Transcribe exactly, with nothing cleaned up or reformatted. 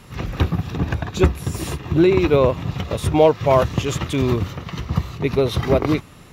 just little a small part, just to, because what we